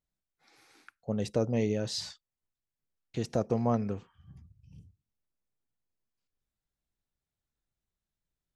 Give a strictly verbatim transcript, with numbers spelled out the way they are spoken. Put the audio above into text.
con estas medidas que está tomando.